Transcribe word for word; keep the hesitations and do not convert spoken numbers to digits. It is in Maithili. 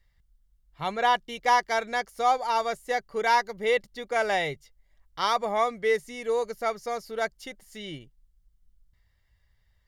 हमरा टीकाकरणक सभ आवश्यक खुराक भेटि चुकल अछि। आब हम बेसी रोगसभसँ सुरक्षित छी।